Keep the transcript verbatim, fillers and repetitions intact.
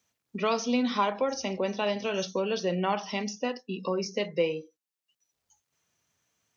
Roslyn Harport se encuentra dentro de los pueblos de North Hempstead y Oyster Bay.